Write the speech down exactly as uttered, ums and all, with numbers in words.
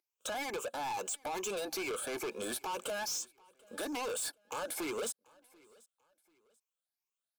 Tired of ads barging into your favorite news podcasts? Good news. Ad-free list